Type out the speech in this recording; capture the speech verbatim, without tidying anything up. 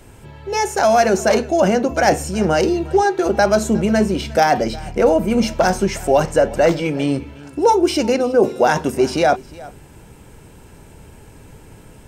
Nessa hora eu saí correndo pra cima e enquanto eu tava subindo as escadas, eu ouvi uns passos fortes atrás de mim. Logo cheguei no meu quarto, fechei a